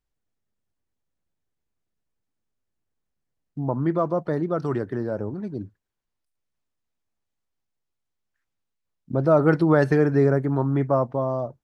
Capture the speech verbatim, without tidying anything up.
Mummy papa पहली बार थोड़ी अकेले जा रहे होंगे लेकिन। मतलब अगर तू वैसे कर देख रहा कि मम्मी पापा